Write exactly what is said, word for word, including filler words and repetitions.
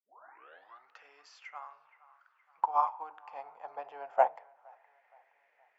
Tae Strong, Guahud King, and Benjamin Frank.